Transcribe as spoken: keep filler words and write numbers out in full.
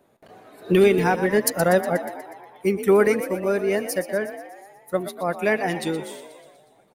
New inhabitants arrived at including Fumorians settled from Scotland and Jews.